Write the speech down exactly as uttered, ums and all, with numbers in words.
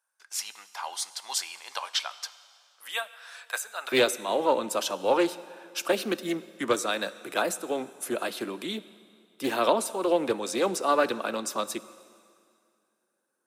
siebentausend Museen in Deutschland. Wir, das sind Andreas Maurer und Sascha Worrich, sprechen mit ihm über seine Begeisterung für Archäologie, die Herausforderungen der Museumsarbeit im einundzwanzigsten